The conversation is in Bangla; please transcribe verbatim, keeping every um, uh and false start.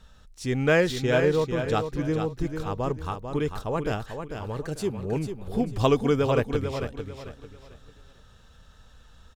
চেন্নাইয়ের শেয়ারের অটোর যাত্রীদের মধ্যে খাবার ভাগ করে খাওয়াটা আমার কাছে মন খুব ভালো করে দেওয়ার একটা বিষয়।